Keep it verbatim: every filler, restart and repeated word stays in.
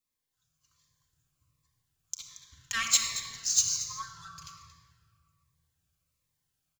Дача две тысячи седьмой год.